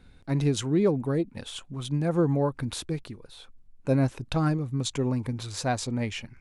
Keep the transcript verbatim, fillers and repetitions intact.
and his real greatness was never more conspicuous than at the time of Mister Lincoln's assassination.